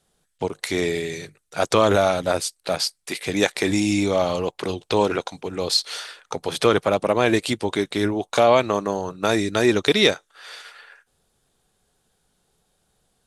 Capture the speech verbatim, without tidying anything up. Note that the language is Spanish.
porque a todas la- las, las disquerías que él iba, o los productores, los, compo- los compositores, para, para armar el equipo que, que él buscaba, no, no, nadie, nadie lo quería.